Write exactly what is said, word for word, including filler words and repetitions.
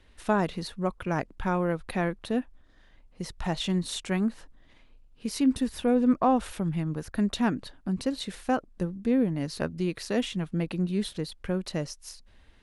defied his rock-like power of character, his passion's strength. He seemed to throw them off from him with contempt, until she felt the weariness of the exertion of making useless protests.